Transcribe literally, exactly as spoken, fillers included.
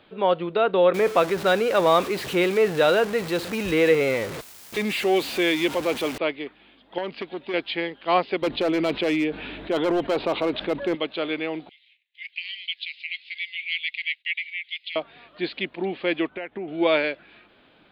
मौजूदा दौर में पाकिस्तानी अवाम इस खेल में ज़्यादा दिलचस्पी ले रहे हैं। इन शोज से ये पता चलता है कि कौन से कुत्ते अच्छे हैं, कहाँ से बच्चा लेना चाहिए, कि अगर वो पैसा खर्च करते हैं बच्चा लेने, उनको कोई आम बच्चा सड़क से नहीं मिल रहा है, लेकिन एक पेडिग्री बच्चा जिसकी प्रूफ है, जो टैटू हुआ है,